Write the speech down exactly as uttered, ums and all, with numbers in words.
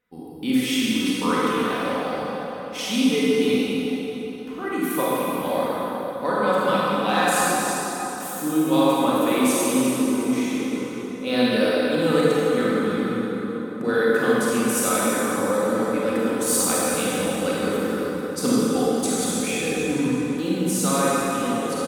If she was breaking at all, she hit me pretty fucking hard. Hard enough my glasses flew off my face into the windshield. And, uh, you know, like your mirror, where it comes inside your car, there'll be like a little side panel, like with some bolts or some shit. Inside panels